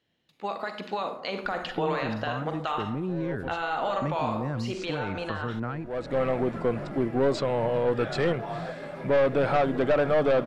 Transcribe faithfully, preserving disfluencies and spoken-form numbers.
Kaikki puol- ei kaikki puoluejohtajat, mutta uh, Orpo, Sipilä, minä. What's going on with with Wilson or the team, but they have they gotta know that